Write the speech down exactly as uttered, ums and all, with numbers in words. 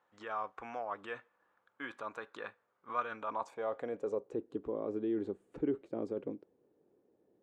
ligga på mage utan täcke varenda natt. För jag kunde inte ens ha täcke på. Alltså det gjorde så fruktansvärt ont.